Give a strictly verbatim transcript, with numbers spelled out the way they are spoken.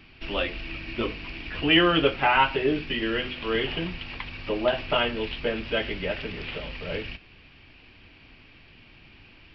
Like, the clearer the path is to your inspiration, the less time you'll spend second-guessing yourself, right?